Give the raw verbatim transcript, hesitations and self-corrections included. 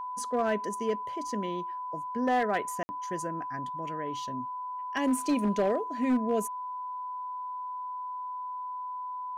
described as the epitome of Blairite centrism and moderation. And Stephen Dorrell, who was